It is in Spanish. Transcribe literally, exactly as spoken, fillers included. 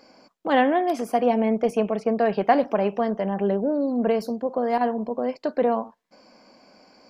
Bueno, no necesariamente cien por ciento vegetales, por ahí pueden tener legumbres, un poco de algo, un poco de esto, pero